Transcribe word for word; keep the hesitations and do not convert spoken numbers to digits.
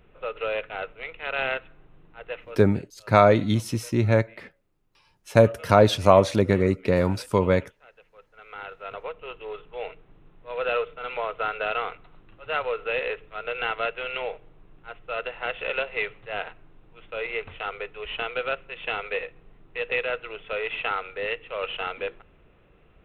Dem Sky E C C-Hack. Es hat keine Salzschlägerei gegeben, um es vorweg. از ساعت هشت الی هفده روزهای یک شنبه، دوشنبه و سه شنبه به غیر از روزهای شنبه، چهارشنبه